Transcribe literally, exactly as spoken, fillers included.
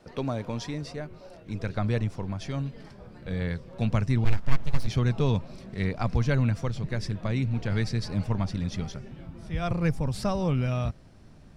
Toma de conciencia, intercambiar información, eh, compartir buenas prácticas y sobre todo eh, apoyar un esfuerzo que hace el país muchas veces en forma silenciosa. Se ha reforzado la